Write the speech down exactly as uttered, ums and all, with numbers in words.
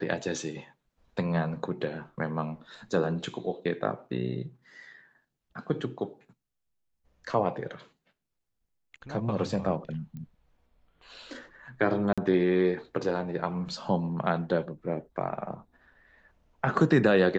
ngerti aja sih dengan kuda. Memang jalan cukup oke, tapi aku cukup khawatir. Kamu Kenapa harusnya kamu tahu khawatir? kan. Karena di perjalanan di Amshom ada beberapa. Aku tidak yakin